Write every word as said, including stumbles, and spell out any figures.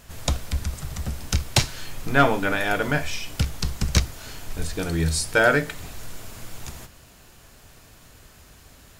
Now we're going to add a mesh. It's going to be a static